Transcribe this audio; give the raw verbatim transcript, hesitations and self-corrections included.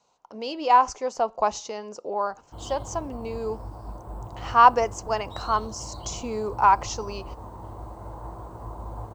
maybe ask yourself questions or set some new habits when it comes to actually